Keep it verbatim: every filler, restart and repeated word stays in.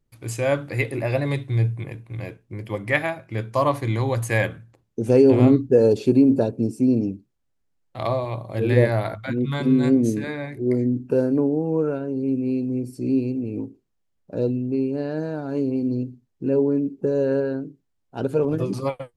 ساب، هي الاغاني مت مت مت مت متوجهه للطرف اللي هو اتساب. زي تمام. اغنيه شيرين بتاعت نسيني. اه اللي لا، هي بتمنى نسيني انساك. وانت نور عيني، نسيني قال لي يا عيني لو انت. عارف الاغنيه دي؟